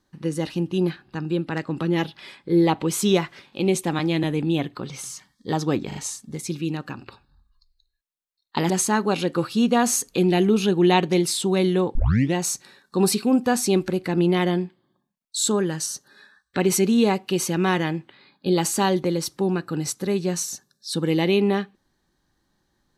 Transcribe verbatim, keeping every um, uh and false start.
desde Argentina, también para acompañar la poesía en esta mañana de miércoles. Las huellas, de Silvina Ocampo. A las aguas recogidas en la luz regular del suelo, como si juntas siempre caminaran, solas, parecería que se amaran en la sal de la espuma con estrellas, sobre la arena,